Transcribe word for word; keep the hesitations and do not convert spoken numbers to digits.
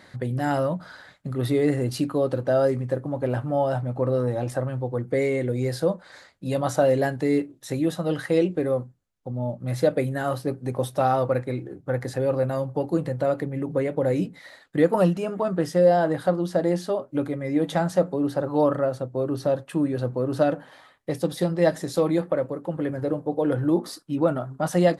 peinado. Inclusive desde chico trataba de imitar como que las modas, me acuerdo de alzarme un poco el pelo y eso. Y ya más adelante seguí usando el gel, pero como me hacía peinados de, de costado para que, para que se vea ordenado un poco, intentaba que mi look vaya por ahí. Pero ya con el tiempo empecé a dejar de usar eso, lo que me dio chance a poder usar gorras, a poder usar chullos, a poder usar esta opción de accesorios para poder complementar un poco los looks. Y bueno, más allá